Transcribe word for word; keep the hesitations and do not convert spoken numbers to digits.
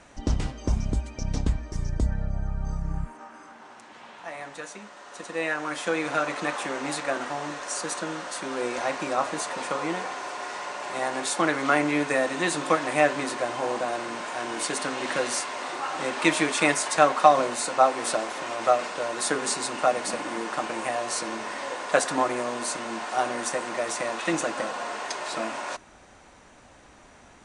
Hi, I'm Jesse. So today I want to show you how to connect your Music on Hold system to a I P office control unit. And I just want to remind you that it is important to have Music on Hold on, on your system because it gives you a chance to tell callers about yourself, you know, about uh, the services and products that your company has, and testimonials and honors that you guys have, things like that. So.